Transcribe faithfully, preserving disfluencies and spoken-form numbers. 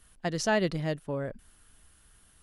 I decided to head for it.